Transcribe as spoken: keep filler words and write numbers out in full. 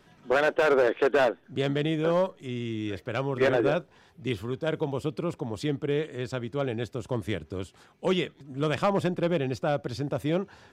Buenas tardes, ¿qué tal? Bienvenido y esperamos de verdad disfrutar con vosotros como siempre es habitual en estos conciertos. Oye, lo dejamos entrever en esta presentación,